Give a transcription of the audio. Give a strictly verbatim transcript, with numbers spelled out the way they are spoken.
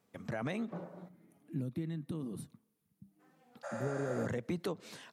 Siempre amén. Lo tienen todos. Lo repito,